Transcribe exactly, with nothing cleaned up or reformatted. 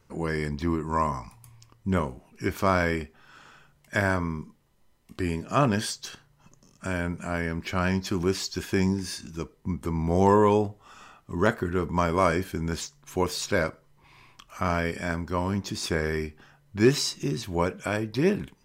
way and do it wrong. No, if I am being honest and I am trying to list the things, the the moral record of my life in this fourth step, I am going to say, this is what I did.